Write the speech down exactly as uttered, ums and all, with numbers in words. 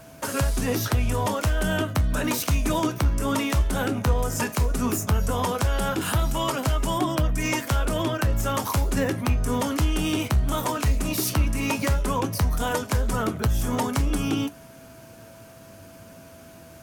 خطش خیارم من ایشکی یا تو دنیا انداز تو دوست ندارم هوار هوار بیقرارتم خودت میدونی محال ایشکی دیگر رو تو قلب من بشونی